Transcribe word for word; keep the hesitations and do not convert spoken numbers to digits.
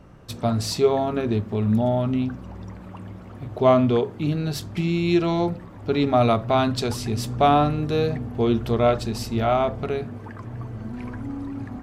espansione dei polmoni, e quando inspiro prima la pancia si espande, poi il torace si apre,